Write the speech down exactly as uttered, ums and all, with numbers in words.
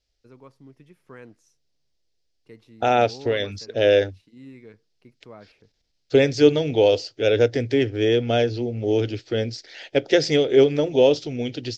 Mas eu gosto muito de Friends, que é de Ah, humor, uma Friends. série mais É. antiga. O que que tu acha? Friends eu não gosto, cara. Eu já tentei ver, mas o humor de Friends. É porque assim, eu, eu não gosto muito de